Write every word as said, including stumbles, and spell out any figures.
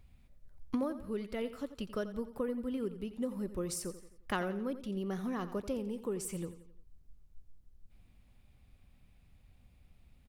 মই ভুল তাৰিখত টিকট বুক কৰিম বুলি উদ্বিগ্ন হৈ পৰিছোঁ কাৰণ মই তিনি মাহৰ আগতে এনে কৰিছিলোঁ।